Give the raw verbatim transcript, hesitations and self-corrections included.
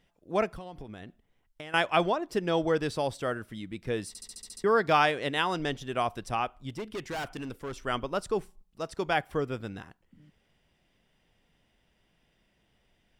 What a compliment. And I, I wanted to know where this all started for you, because you're a guy, and Alan mentioned it off the top, you did get drafted in the first round, but let's go let's go back further than that.